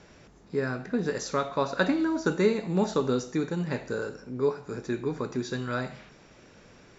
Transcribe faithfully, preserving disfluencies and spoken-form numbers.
ya because it's extra cost I think nowadays most of the student have the go have to go for tuition right